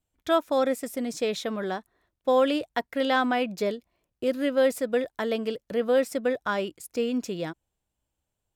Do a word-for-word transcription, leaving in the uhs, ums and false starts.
ഇലക്ട്രോഫോറെസിസിനു ശേഷമുള്ള polyacrylamide gel irreversible അല്ലെങ്കിൽ reversible ആയി സ്റ്റെയിൻ ചെയ്യാം.